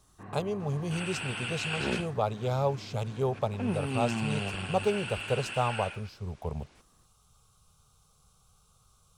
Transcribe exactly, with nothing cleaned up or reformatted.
امہِ مُہِمہِ ہٕنٛدِس نٔتیٖجَس منٛز چھِ واریاہو شہرِیو پنٕنۍ درخواست نِتھ مقٲمی دفترس تام واتُن شروٗع کوٚرمُت۔